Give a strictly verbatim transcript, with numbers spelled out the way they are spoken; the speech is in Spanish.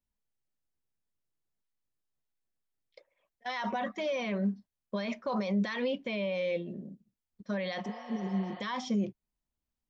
No, y aparte, podés comentar, viste, el- sobre la trama, los detalles